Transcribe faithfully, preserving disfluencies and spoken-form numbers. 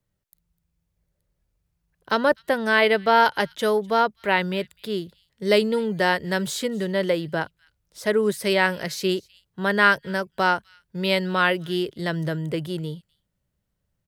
ꯑꯃꯠꯇ ꯉꯥꯏꯔꯕ ꯑꯆꯧꯕ ꯄ꯭ꯔꯥꯏꯃꯦꯠꯀꯤ ꯂꯩꯅꯨꯡꯗ ꯅꯝꯁꯤꯟꯗꯨꯅ ꯂꯩꯕ, ꯁꯔꯨ ꯁꯌꯥꯡ ꯑꯁꯤ ꯃꯅꯥꯛ ꯅꯛꯄ ꯃ꯭ꯌꯥꯟꯃꯥꯔꯒꯤ ꯂꯝꯗꯝꯗꯒꯤꯅꯤ꯫